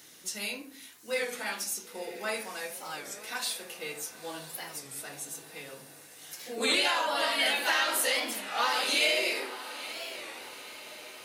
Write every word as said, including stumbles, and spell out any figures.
Team, we're proud to support Wave one oh five's Cash for Kids one in a thousand Faces appeal. We are one in a thousand, are you?